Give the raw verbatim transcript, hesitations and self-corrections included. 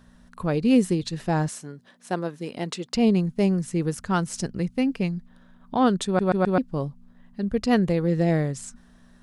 quite easy to fasten some of the entertaining things he was constantly thinking onto other people and pretend they were theirs.